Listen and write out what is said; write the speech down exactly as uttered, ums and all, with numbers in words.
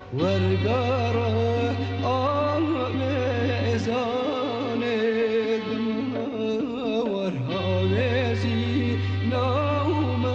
ورقاره آه میزان دنور هاوزی نام